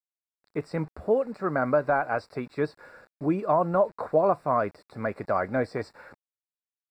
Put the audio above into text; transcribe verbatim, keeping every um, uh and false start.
It's important to remember that as teachers, we are not qualified to make a diagnosis,